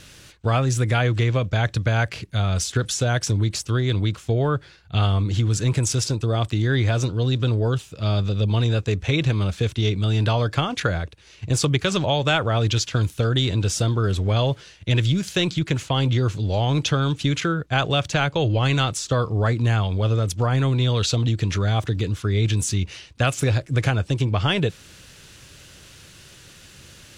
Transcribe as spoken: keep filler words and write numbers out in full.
Riley's the guy who gave up back-to-back uh, strip sacks in weeks three and week four. Um, he was inconsistent throughout the year. He hasn't really been worth uh, the, the money that they paid him on a fifty-eight million dollars contract. And so because of all that, Riley just turned thirty in December as well. And if you think you can find your long-term future at left tackle, why not start right now? And whether that's Brian O'Neill or somebody you can draft or get in free agency, that's the, the kind of thinking behind it.